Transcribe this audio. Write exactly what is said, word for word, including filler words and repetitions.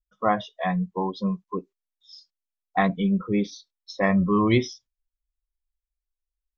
fresh and frozen foods, and increase Sainsbury's